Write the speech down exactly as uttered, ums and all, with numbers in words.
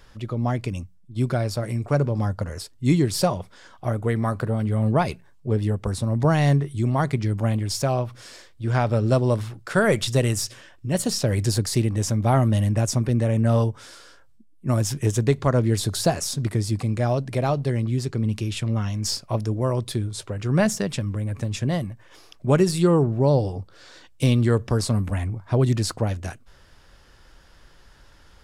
You go marketing. You guys are incredible marketers. You yourself are a great marketer on your own right with your personal brand. You market your brand yourself. You have a level of courage that is necessary to succeed in this environment. And that's something that I know, you know, it's, it's a big part of your success, because you can get out, get out there and use the communication lines of the world to spread your message and bring attention in. What is your role in your personal brand? How would you describe that?